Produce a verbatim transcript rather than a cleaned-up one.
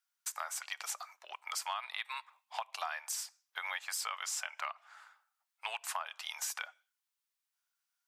installiertes anboten. Das waren eben Hotlines, irgendwelche Service Center, Notfalldienste.